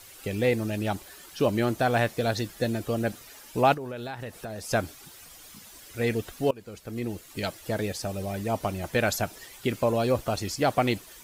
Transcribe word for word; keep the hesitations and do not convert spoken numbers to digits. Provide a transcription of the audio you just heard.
Leinonen, ja Suomi on tällä hetkellä sitten tuonne ladulle lähdettäessä reilut puolitoista minuuttia kärjessä olevaa Japania perässä. Kilpailua johtaa siis Japani